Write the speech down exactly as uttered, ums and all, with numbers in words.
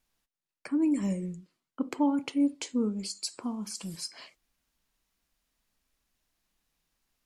Coming home, a party of tourists passed us.